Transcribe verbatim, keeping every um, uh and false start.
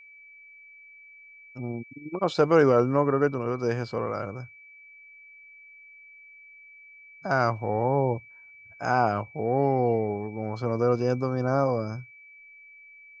Mm, No sé, pero igual no creo que tu novio te deje solo, la verdad. Ajo, ajo, como se no te lo tienes dominado, ah.